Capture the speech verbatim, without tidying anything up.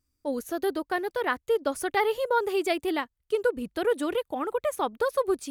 ଔଷଧ ଦୋକାନ ତ ରାତି ଦଶଟାରେ ହିଁ ବନ୍ଦ ହେଇଯାଇଥିଲା, କିନ୍ତୁ ଭିତରୁ ଜୋର୍‌ରେ କ'ଣ ଗୋଟେ ଶବ୍ଦ ଶୁଭୁଚି ।